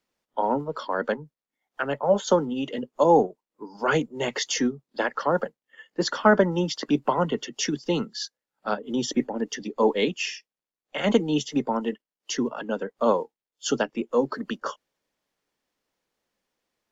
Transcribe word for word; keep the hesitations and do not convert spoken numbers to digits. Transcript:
on the carbon, and I also need an O right next to that carbon. This carbon needs to be bonded to two things. Uh, it needs to be bonded to the OH, and it needs to be bonded to another O, so that the O could be